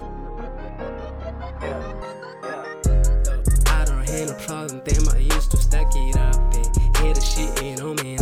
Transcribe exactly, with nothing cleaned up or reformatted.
I don't have no problem, think I used to stack it up. Hey, the shit ain't on me.